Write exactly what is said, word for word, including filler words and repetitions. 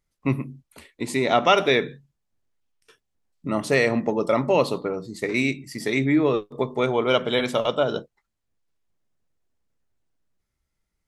Y sí, aparte, no sé, es un poco tramposo, pero si seguís, si seguís vivo, después podés volver a pelear esa batalla.